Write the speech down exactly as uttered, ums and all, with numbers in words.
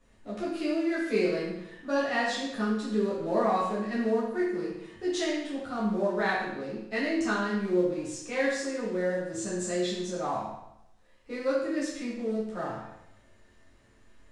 A peculiar feeling, but as you come to do it more often and more quickly, the change will come more rapidly, and in time you will be scarcely aware of the sensations at all. He looked at his pupil with pride.